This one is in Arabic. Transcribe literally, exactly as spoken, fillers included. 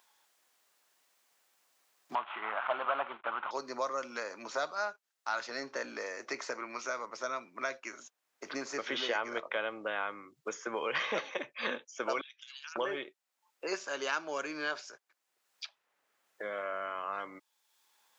ماتش ايه؟ خلي بالك انت بتاخدني بره المسابقه علشان انت اللي تكسب المسابقه، بس انا مركز اتنين صفر. مفيش يا عم الكلام ده يا عم، بس بقول بس بقول والله اسال يا عم وريني نفسك يا عم.